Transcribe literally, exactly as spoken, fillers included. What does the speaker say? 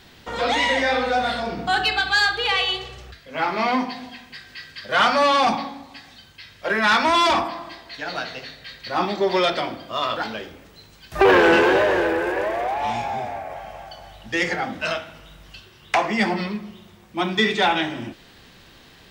जल्दी तैयार हो जाना तुम। ओके पापा, अभी आई। रामो, रामो, अरे रामो, क्या बात है? रामू को बुलाता हूँ। हाँ बुलाइए। देख रामू, अभी हम मंदिर जा रहे हैं।